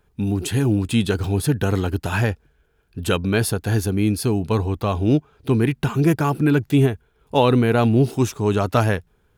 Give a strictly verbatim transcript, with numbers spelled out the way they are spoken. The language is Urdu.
مجھے اونچی جگہوں سے ڈر لگتا ہے۔ جب میں سطح زمین سے اوپر ہوتا ہوں تو میری ٹانگیں کانپنے لگتی ہیں اور میرا منہ خشک ہو جاتا ہے۔